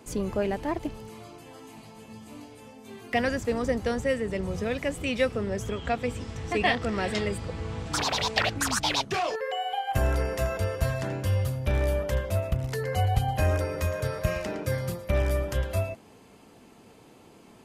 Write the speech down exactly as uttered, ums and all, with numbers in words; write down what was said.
cinco de la tarde. Acá nos despedimos entonces desde el Museo del Castillo con nuestro cafecito. Sigan con más en Let's Go.